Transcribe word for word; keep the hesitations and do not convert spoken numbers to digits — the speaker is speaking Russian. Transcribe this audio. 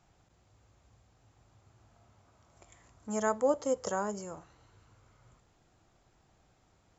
не работает радио